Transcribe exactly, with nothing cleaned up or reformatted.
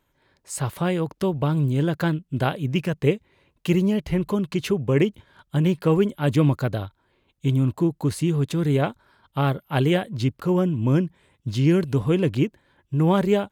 ᱥᱟᱯᱷᱟᱭ ᱚᱠᱛᱚ ᱵᱟᱝ ᱧᱮᱞ ᱟᱠᱟᱱ ᱫᱟᱜ ᱤᱫᱤ ᱠᱟᱛᱮ ᱠᱤᱨᱤᱧᱤᱭᱟᱹ ᱴᱷᱮᱱ ᱠᱷᱚᱱ ᱠᱤᱪᱷᱩ ᱵᱟᱹᱲᱤᱡ ᱟᱹᱱᱟᱹᱭᱠᱟᱹᱣᱤᱧ ᱟᱸᱡᱚᱢ ᱟᱠᱟᱫᱟ ᱾ ᱤᱧ ᱩᱱᱠᱩ ᱠᱩᱥᱤ ᱦᱚᱪᱚ ᱨᱮᱭᱟᱜ ᱟᱨ ᱟᱞᱮᱭᱟᱜ ᱡᱤᱯᱠᱟᱹᱣᱟᱱ ᱢᱟᱹᱱ ᱡᱤᱭᱟᱹᱲ ᱫᱚᱦᱚᱭ ᱞᱟᱹᱜᱤᱫ ᱱᱚᱶᱟ ᱨᱮᱭᱟᱜ